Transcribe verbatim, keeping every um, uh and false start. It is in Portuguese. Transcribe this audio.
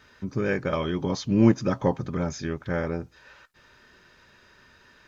Muito legal. Eu gosto muito da Copa do Brasil, cara.